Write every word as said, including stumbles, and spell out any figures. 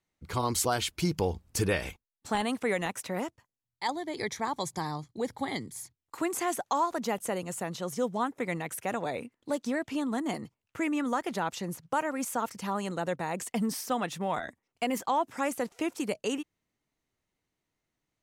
com slash people today. Planning for your next trip? Elevate your travel style with Quince. Quince has all the jet-setting essentials you'll want for your next getaway, like European linen, premium luggage options, buttery soft Italian leather bags, and so much more. And is all priced at fifty to eighty